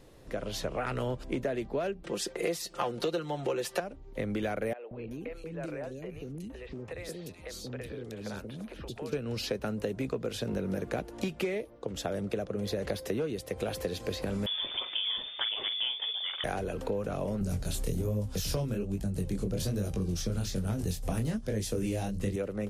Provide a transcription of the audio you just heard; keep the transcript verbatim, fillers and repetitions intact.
Carrer Serrano y tal y cual, pues és on tot el món vol estar, en Vila-real. En Vila-real tenim les tres empreses més grans, que suposen un setanta i pico per cent del mercat, i que, com sabem que la província de Castelló, i este clúster especialment, l'Alcora, Onda, Castelló, som el vuitanta i pico per cent de la producció nacional d'Espanya. Per això dia anteriorment